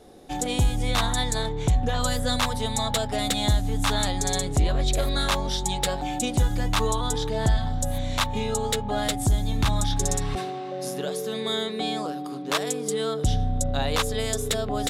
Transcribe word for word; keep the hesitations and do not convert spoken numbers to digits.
Ты идеально, давай замутим, но пока не официально. Девочка в наушниках идет как кошка и улыбается немножко. Здравствуй, моя милая, куда идешь? А если я с тобой